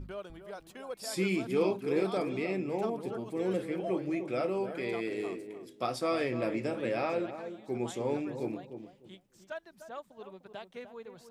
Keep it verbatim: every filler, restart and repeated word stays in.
Sí, yo creo también, ¿no? Te puedo poner un ejemplo muy claro que pasa en la vida real, como son, como,